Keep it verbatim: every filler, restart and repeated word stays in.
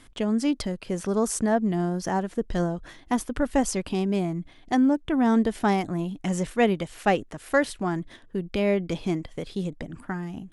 Jonesy took his little snub nose out of the pillow as the professor came in, and looked around defiantly, as if ready to fight the first one who dared to hint that he had been crying.